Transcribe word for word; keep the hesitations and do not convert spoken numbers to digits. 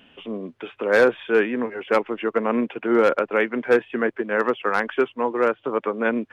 Some distress, uh, you know yourself, if you're going on to do a, a driving test, you might be nervous or anxious and all the rest of it, and then